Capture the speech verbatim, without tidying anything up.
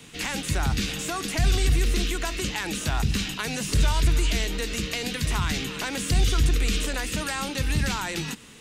Cancer. So tell me if you think you got the answer. I'm the start of the end and the end of time. I'm essential to beats and I surround every rhyme.